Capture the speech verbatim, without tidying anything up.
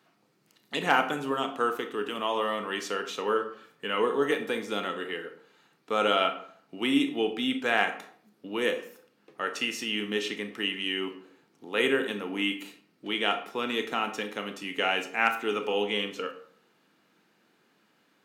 it happens. We're not perfect. We're doing all our own research, so we're you know we're we're getting things done over here. But uh, we will be back with our T C U Michigan preview later in the week. We got plenty of content coming to you guys after the bowl games are